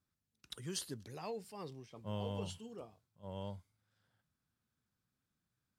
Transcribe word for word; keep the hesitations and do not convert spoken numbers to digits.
Just det, Blau fanns brorsan. Blau var stora. Ja.